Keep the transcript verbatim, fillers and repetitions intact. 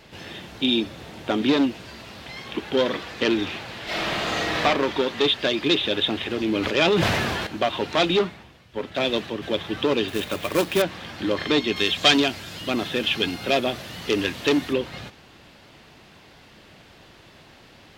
y también por el párroco de esta iglesia de San Jerónimo el Real, bajo palio, portado por coadjutores de esta parroquia. Los reyes de España van a hacer su entrada en el templo